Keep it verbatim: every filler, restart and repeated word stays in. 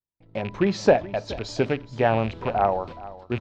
and preset at specific gallons per hour.